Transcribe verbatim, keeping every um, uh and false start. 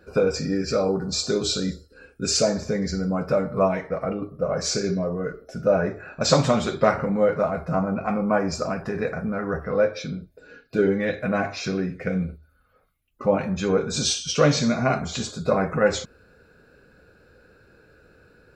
thirty years old and still see the same things in them I don't like that I, that I see in my work today. I sometimes look back on work that I've done and I'm amazed that I did it. I had no recollection of doing it and actually can quite enjoy it. There's a strange thing that happens, just to digress.